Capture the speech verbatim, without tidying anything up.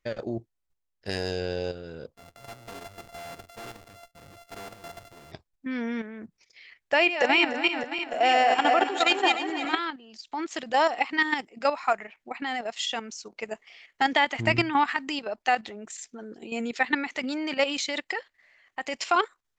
لقوا آه امم طيب تمام تمام تمام آه انا برضو شايفه ان مع السبونسر ده احنا الجو حر واحنا هنبقى في الشمس وكده، فانت هتحتاج ان مم. هو حد يبقى بتاع درينكس يعني، فاحنا محتاجين نلاقي شركه هتدفع